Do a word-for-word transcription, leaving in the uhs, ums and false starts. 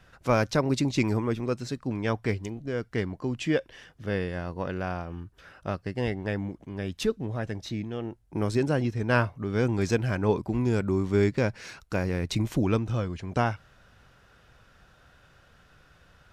Và trong cái chương trình ngày hôm nay chúng ta sẽ cùng nhau kể những kể một câu chuyện về uh, gọi là uh, cái ngày ngày ngày trước mùng hai tháng chín nó nó diễn ra như thế nào đối với người dân Hà Nội cũng như là đối với cả cả chính phủ lâm thời của chúng ta.